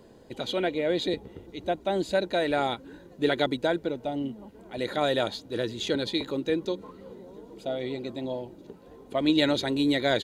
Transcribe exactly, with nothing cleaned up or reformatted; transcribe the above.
Esta zona que a veces está tan cerca de la, de la capital, pero tan alejada de las, de las decisiones. Así que contento, sabes bien que tengo familia no sanguínea acá.